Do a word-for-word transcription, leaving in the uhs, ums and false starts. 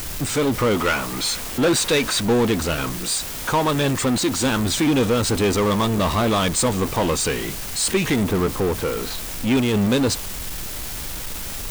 Fill programs, low-stakes board exams, common entrance exams for universities are among the highlights of the policy. Speaking to reporters, Union Minister